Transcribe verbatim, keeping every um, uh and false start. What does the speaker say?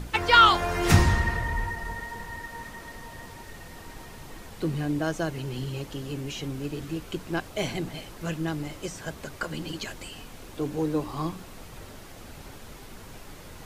तुम्हें अंदाजा भी नहीं है कि ये मिशन मेरे लिए कितना अहम है, वरना मैं इस हद तक कभी नहीं जाती। तो बोलो हाँ